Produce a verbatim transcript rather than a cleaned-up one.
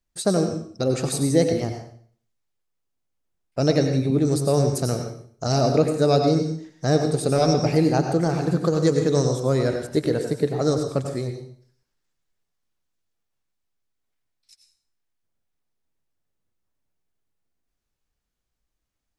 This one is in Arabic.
في ثانوي، ده لو شخص بيذاكر يعني. فانا كان بيجيبوا لي مستوى من ثانوي. انا ادركت ده بعدين. انا كنت في ثانويه عامه بحل، قعدت اقول انا حليت القطعه دي قبل كده وانا صغير، افتكر افتكر لحد ما فكرت فيه.